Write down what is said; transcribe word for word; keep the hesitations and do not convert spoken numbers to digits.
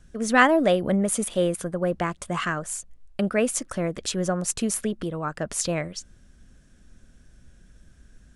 It was rather late when Missus Hayes led the way back to the house, and Grace declared that she was almost too sleepy to walk upstairs.